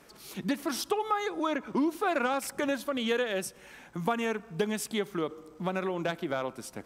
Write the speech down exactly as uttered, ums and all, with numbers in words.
Dit verstom my oor hoe verras kinders van die Here is, wanneer dinge skeefloop, wanneer hulle ontdek die wêreld is stuk.